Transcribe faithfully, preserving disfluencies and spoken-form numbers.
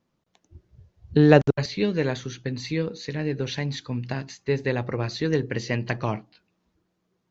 La duració de la suspensió serà de dos anys comptats des de l'aprovació del present acord.